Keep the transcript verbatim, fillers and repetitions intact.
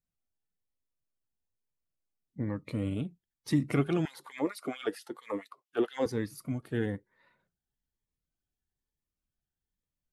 Ok. Sí, creo que lo más común es como el éxito económico. Yo lo que más he visto es como que